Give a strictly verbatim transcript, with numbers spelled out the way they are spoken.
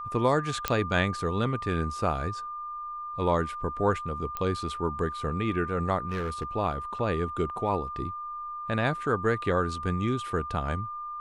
The largest clay banks are limited in size. A large proportion of the places where bricks are needed are not near a supply of clay of good quality, and after a brickyard has been used for a time,